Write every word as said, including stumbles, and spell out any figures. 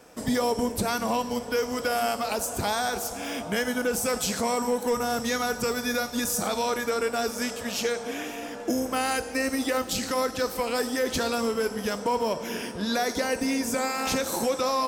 بیابون تنها مونده بودم، از ترس نمیدونستم چی کار بکنم. یه مرتبه دیدم یه سواری داره نزدیک میشه، اومد، نمیگم چی کار که فقط یه کلمه بهت میگم، بابا لگدیزم که خدا